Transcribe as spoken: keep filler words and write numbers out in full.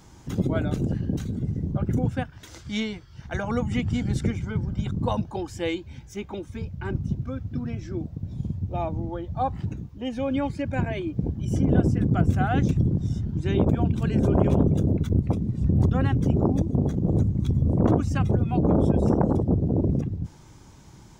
Voilà. Donc il faut faire... Alors l'objectif, et ce que je veux vous dire comme conseil, c'est qu'on fait un petit peu tous les jours. Là, vous voyez, hop, les oignons, c'est pareil. Ici, là, c'est le passage. Vous avez vu entre les oignons. On donne un petit coup, tout simplement comme ceci.